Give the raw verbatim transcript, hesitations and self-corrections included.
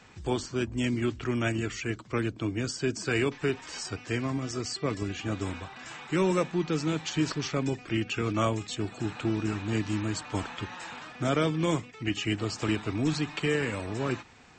Poslednjem jutru najljepšeg proljetnog mjeseca i opet sa temama za sva godišnja doba. I ovoga puta znači slušamo priče o nauci, o kulturi, o medijima i sportu. Naravno, bit će i dosta lijepe muzike, a ovaj